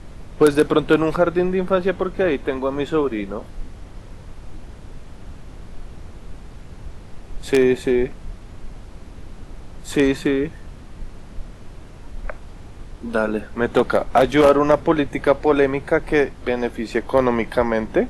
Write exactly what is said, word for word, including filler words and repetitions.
Pues de pronto en un jardín de infancia porque ahí tengo a mi sobrino. Sí, sí, sí, sí. Dale, me toca ayudar una política polémica que beneficie económicamente.